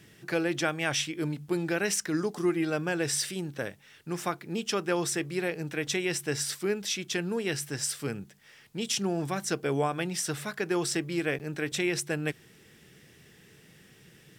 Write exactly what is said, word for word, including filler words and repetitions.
că legea mea și îmi pângăresc lucrurile mele sfinte, nu fac nicio deosebire între ce este sfânt și ce nu este sfânt, nici nu învață pe oameni să facă deosebire între ce este ne